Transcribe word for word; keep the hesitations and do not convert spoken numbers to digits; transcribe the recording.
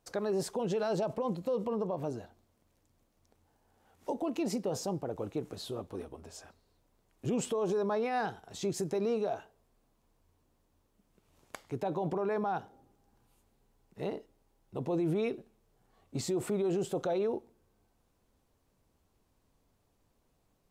As carnes descongeladas já pronto, tudo pronto para fazer. Ou qualquer situação para qualquer pessoa pode acontecer. Justo hoje de manhã, a Chique se te liga, que está com um problema, eh? não pode vir, e seu filho justo caiu,